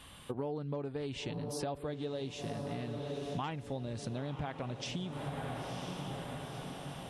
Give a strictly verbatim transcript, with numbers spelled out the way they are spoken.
their role in motivation and self-regulation and mindfulness and their impact on achievement.